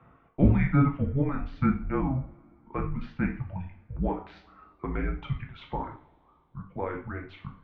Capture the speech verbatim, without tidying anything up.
only that if a woman said no unmistakably once, a man took it as fine, replied Ransford.